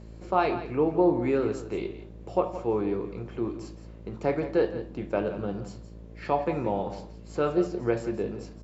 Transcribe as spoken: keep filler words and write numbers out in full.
global real estate portfolio includes integrated developments, shopping malls, serviced residence